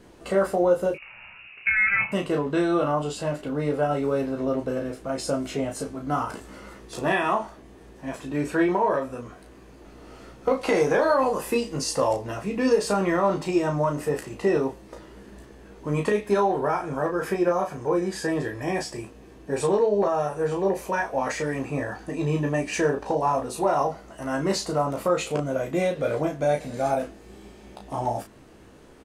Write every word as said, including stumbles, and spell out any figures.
careful with it. I think it'll do, and I'll just have to reevaluate it a little bit if by some chance it would not. So now I have to do three more of them. Okay, there are all the feet installed. Now if you do this on your own T M one fifty-two, when you take the old rotten rubber feet off, and boy, these things are nasty, there's a little uh, there's a little flat washer in here that you need to make sure to pull out as well. And I missed it on the first one that I did, but I went back and got it all.